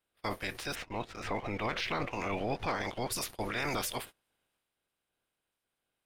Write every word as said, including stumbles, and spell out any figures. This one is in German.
Alphabetismus ist auch in Deutschland und Europa ein großes Problem, das oft